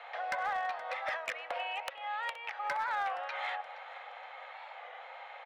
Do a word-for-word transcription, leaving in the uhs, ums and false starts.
हमें भी प्यार हुआ।